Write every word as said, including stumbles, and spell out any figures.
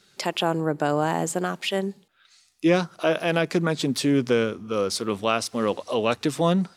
touch on REBOA as an option? Yeah, I, and I could mention too the the sort of last more elective one,